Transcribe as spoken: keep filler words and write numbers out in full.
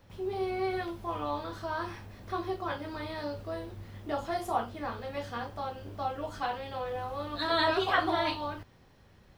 พี่เมย์ขอร้องนะคะทำให้ก่อนได้ไหมอ่ะก็เดี๋ยวค่อยสอนทีหลังได้ไหมคะตอนตอนลูกค้าน้อยๆแล้วว่าพี่ทำให้